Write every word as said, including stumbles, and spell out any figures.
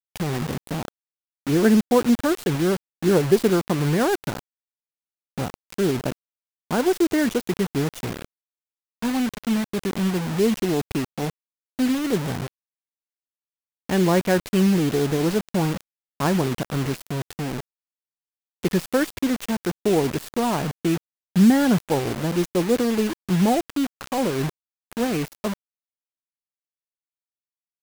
And uh, you're an important person. You're you're a visitor from America. Well, true, but I wasn't there just to give wheelchairs. I wanted to connect with the individual people who needed them. And like our team leader, there was a point I wanted to underscore too. Because First Peter chapter four describes the manifold, that is the literally multicolored grace of